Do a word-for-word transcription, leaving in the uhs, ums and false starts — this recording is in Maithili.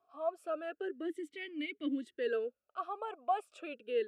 हम समय पर बस स्टैंड नहि पहुँचि पयलहुँ आ हमर बस छूटि गेल।